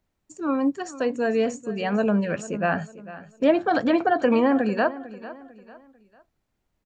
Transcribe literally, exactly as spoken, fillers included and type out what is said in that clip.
En este momento estoy todavía estudiando en la universidad. Ya mismo, ya mismo lo termino en realidad.